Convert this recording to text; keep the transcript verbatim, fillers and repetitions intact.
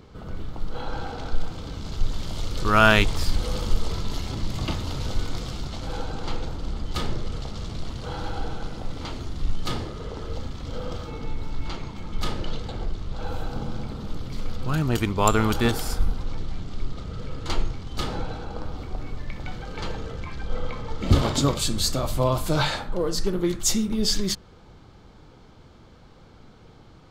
Right. Why am I even bothering with this? I'll drop some stuff, Arthur, or it's going to be tediously...